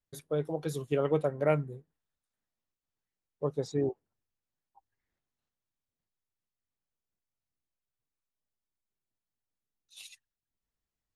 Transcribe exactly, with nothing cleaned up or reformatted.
puede como que surgir algo tan grande. Porque sí,